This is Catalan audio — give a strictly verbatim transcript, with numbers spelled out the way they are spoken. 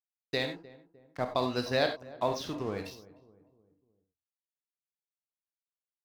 cap al desert al sud-oest.